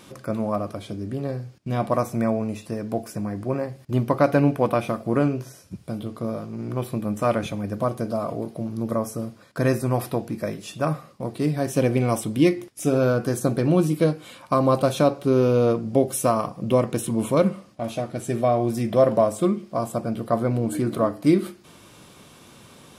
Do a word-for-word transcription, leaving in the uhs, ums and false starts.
că nu arată așa de bine. Neapărat să-mi iau niște boxe mai bune. Din păcate nu pot așa curând, pentru că nu sunt în țară și mai departe, dar oricum nu vreau să creez un off-topic aici, da? Ok, hai să revin la subiect, să testăm pe muzică. Am atașat boxa doar pe subwoofer, așa că se va auzi doar basul, asta pentru că avem un filtru activ.